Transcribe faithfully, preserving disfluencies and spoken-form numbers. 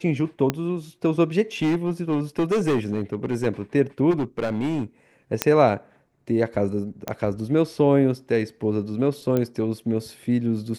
atingiu todos os teus objetivos e todos os teus desejos, né? Então, por exemplo, ter tudo, pra mim, é, sei lá, ter a casa, a casa dos meus sonhos, ter a esposa dos meus sonhos, ter os meus filhos dos